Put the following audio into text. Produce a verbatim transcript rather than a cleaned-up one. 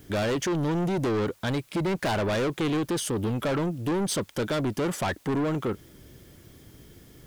घाळेच्यो नोंदी दवर आनी कितें कारवायो केल्यो तें सोदून काडूंक दोन सप्तकां भितर फाटपुरवण कर